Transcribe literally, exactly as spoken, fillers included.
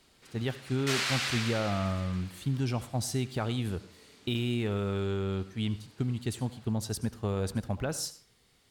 C'est-à-dire que quand il y a un film de genre français qui arrive et euh, qu'il y a une petite communication qui commence à se mettre, à se mettre en place,